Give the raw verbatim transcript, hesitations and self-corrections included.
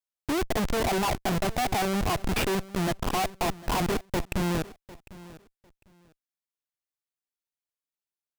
This ensures allows a better airing of issues in the court of public opinion.